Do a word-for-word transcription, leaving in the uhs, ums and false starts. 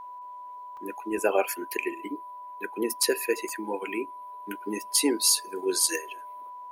Nekkni d aɣref n tlelli, nekkni d tafat i tmuɣli, nekkni d times d wuzzal.